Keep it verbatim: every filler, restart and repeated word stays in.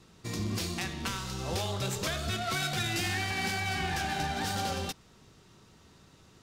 And I wanna spend